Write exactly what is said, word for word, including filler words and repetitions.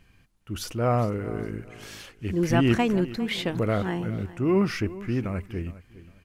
Tout cela euh, et nous puis, apprennent, nous touche. Voilà, ouais. nous touche. Et puis dans l'actualité